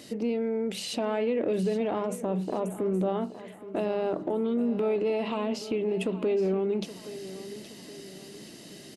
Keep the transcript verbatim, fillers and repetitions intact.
Sevdiğim şair Özdemir Asaf aslında. Ee, onun böyle her şiirine çok bayılıyorum. Onun